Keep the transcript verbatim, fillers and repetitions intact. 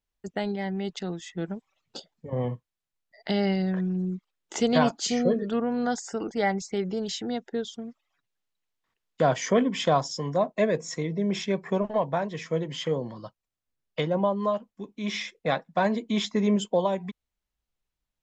Sizden gelmeye çalışıyorum. Hı. Ee, Senin Ya için şöyle durum nasıl? Yani sevdiğin işi mi yapıyorsun? ya şöyle bir şey aslında. Evet, sevdiğim işi yapıyorum ama bence şöyle bir şey olmalı. Elemanlar bu iş, yani bence iş dediğimiz olay